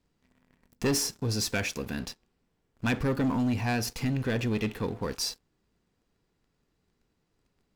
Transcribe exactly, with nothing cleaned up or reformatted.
This was a special event. My program only has ten graduated cohorts.